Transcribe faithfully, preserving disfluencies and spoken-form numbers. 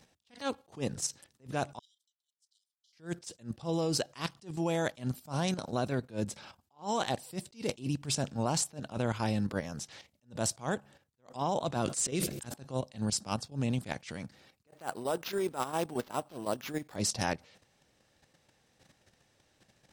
Check out Quince. They've got all shirts and polos, activewear, and fine leather goods, all at fifty to eighty percent less than other high-end brands. And the best part? They're all about safe, ethical, and responsible manufacturing. Get that luxury vibe without the luxury price tag.